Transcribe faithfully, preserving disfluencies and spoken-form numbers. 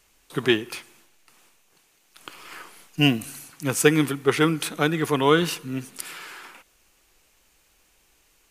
Gebet. Hm. Jetzt denken bestimmt einige von euch, hm.